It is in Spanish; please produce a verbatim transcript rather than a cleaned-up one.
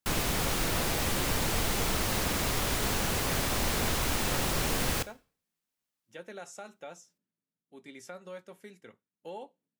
Ya te las saltas utilizando estos filtros. O